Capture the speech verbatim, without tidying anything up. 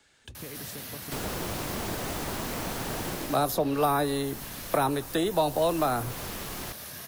បាទ សូមឡាយ 5 នាទី បងប្អូន បាទ